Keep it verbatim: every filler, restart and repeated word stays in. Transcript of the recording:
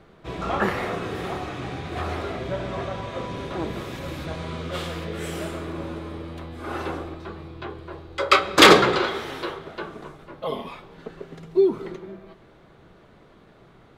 Oh. Whew.